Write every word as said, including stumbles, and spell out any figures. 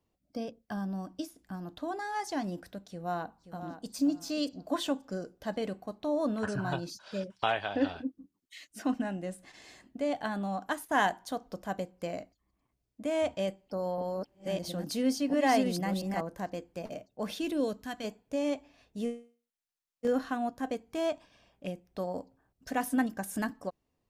で、あの、いあの東南アジアに行くときは、あの、いちにちごしょく食べることをノルマにして、はいはいはい。そうなんです。で、あの、朝ちょっと食べて、で、えっと、なんでしょう、じゅうじぐらいに何かを食べて、お昼を食べて、夕夕飯を食べて、えっと、プラス何かスナックを